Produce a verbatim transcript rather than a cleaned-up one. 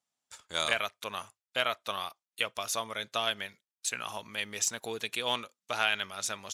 Joo. verrattuna, verrattuna jopa Summer in Timein synähommiin, missä ne kuitenkin on vähän enemmän semmoista